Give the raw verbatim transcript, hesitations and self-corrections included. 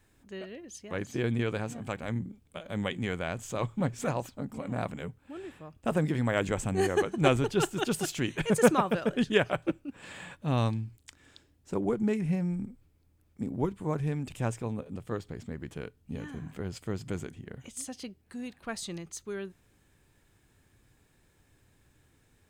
There is, yes. Right there near the house. In fact, I'm I'm right near that, so myself on Clinton oh, Avenue. Wonderful. Not that I'm giving my address on there, but no, it's just it's just a street. It's a small village. Yeah. Um, so what made him? I mean, what brought him to Catskill in the, in the first place? Maybe to you know, yeah. to, for his first visit here. It's such a good question. It's where